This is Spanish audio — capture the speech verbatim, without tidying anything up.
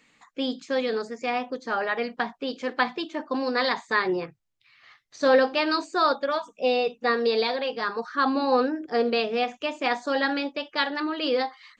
Pasticho, yo no sé si has escuchado hablar del pasticho. El pasticho es como una lasaña. Solo que nosotros eh, también le agregamos jamón, en vez de que sea solamente carne molida,